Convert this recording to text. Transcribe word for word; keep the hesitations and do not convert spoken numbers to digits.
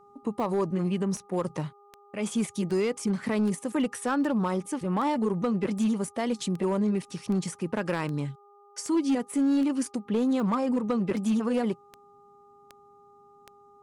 по поводным видам спорта. Российский дуэт синхронистов Александр Мальцев и Майя Гурбанбердиева стали чемпионами в технической программе. Судьи оценили выступления Майи Гурбанбердиевой и Александра